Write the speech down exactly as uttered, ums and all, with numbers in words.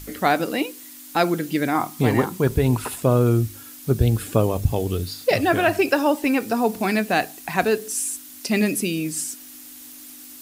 privately, I would have given up. Yeah, we're, we're being faux, we're being faux upholders. Yeah, no, but I think the whole thing, of the whole point of that, habits, tendencies,